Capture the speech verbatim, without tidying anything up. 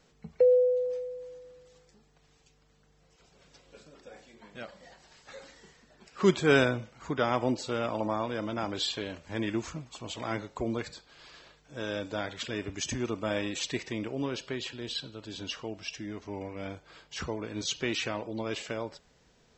Ja. Goed, uh, goedenavond uh, allemaal. Ja, mijn naam is uh, Henny Loeven, zoals al aangekondigd. Uh, dagelijks leven bestuurder bij Stichting de Onderwijsspecialisten. Dat is een schoolbestuur voor uh, scholen in het speciaal onderwijsveld.